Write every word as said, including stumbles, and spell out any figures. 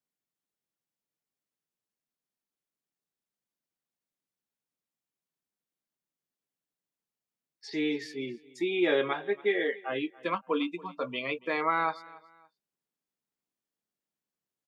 Sí, sí, sí, además de que hay temas políticos, también hay temas